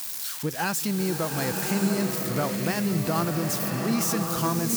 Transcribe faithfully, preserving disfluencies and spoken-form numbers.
with asking me about my opinion about Landon Donovan's recent comments